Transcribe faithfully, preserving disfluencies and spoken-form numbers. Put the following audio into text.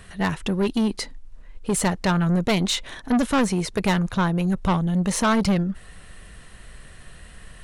And after we eat." He sat down on the bench, and the Fuzzies began climbing upon and beside him.